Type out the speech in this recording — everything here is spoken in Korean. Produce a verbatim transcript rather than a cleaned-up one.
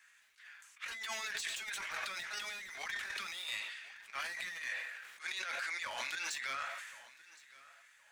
한 영혼을 집중해서 봤더니, 한 영혼에게 몰입했더니 나에게 은이나 금이 없는지가